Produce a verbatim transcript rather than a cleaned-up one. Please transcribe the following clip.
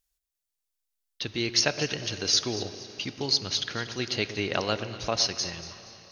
To be accepted into the school, pupils must currently take the eleven plus exam.